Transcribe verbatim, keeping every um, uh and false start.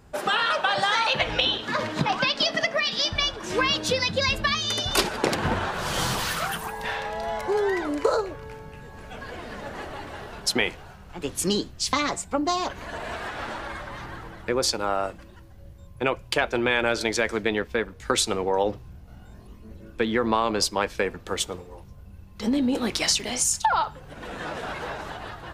Mom, I love even me. Hey, thank you for the great evening. Great Chilicky Lays. Bye. It's me. And it's me, Schwaz, from there. Hey, listen, uh, I know Captain Man hasn't exactly been your favorite person in the world, but your mom is my favorite person in the world. Didn't they meet like yesterday? Stop.